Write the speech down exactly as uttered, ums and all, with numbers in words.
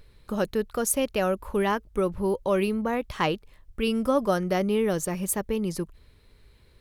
ঘটোৎকচে তেওঁৰ খুড়াক প্ৰভু অৰিম্বাৰ ঠাইত প্ৰিঙ্গগণ্ডানীৰ ৰজা হিচাপে নিযুক্ত